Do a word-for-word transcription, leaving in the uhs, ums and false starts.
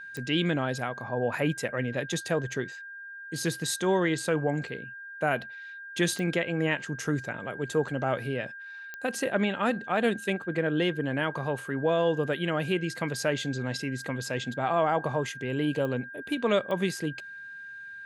to demonize alcohol or hate it or any of that. Just tell the truth. It's just the story is so wonky that just in getting the actual truth out, like we're talking about here, that's it. I mean, I I don't think we're going to live in an alcohol-free world, or that, you know, I hear these conversations and I see these conversations about, oh, alcohol should be illegal. And people are obviously